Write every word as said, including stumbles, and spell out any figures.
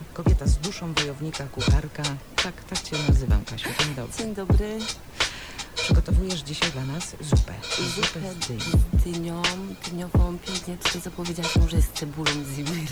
Kobieta z duszą wojownika, kucharka. Tak, tak cię nazywam, Kasiu. Dzień dobry. Dzień dobry. Przygotowujesz dzisiaj dla nas zupę. Zupę z dynią. dynią, dyniową, pięknie tutaj zapowiedziałaś, że z cebulą z